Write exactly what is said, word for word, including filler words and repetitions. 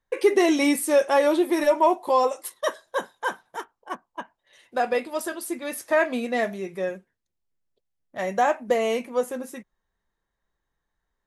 Que delícia! Aí hoje eu virei uma alcoólatra. Ainda bem que você não seguiu esse caminho, né, amiga? Ainda bem que você não seguiu.